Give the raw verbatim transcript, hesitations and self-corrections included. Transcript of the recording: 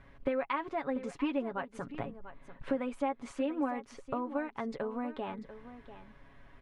They were evidently disputing about something, for they said the same words over and over again.